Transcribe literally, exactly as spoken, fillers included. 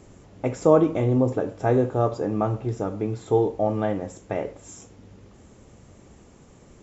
exotic animals like tiger cubs and monkeys are being sold online as pets